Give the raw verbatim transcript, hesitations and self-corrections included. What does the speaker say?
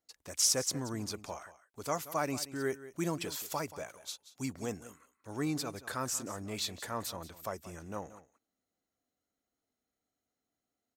that sets Marines apart. With our fighting spirit, we don't just fight battles, we win them. Marines are the constant our nation counts on to fight the unknown.